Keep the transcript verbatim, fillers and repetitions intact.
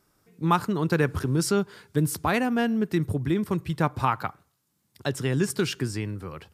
machen unter der Prämisse, wenn Spider-Man mit dem Problem von Peter Parker als realistisch gesehen wird,